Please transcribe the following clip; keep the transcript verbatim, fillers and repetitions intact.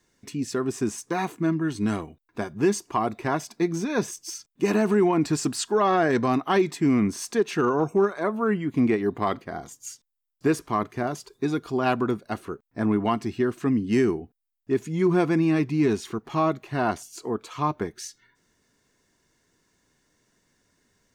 T Services staff members know that this podcast exists. Get everyone to subscribe on iTunes, Stitcher, or wherever you can get your podcasts. This podcast is a collaborative effort, and we want to hear from you. If you have any ideas for podcasts or topics,